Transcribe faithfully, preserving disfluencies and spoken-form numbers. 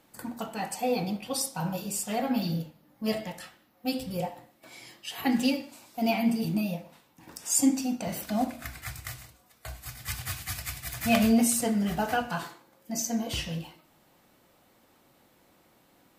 كنقطعتها يعني متوسطه، ماهي صغيره ماهي رقيقه ماهي كبيره. شحال ندير؟ انا عندي هنايا سنتين تاع الثوم، يعني نسم البطاطا نسمها شويه،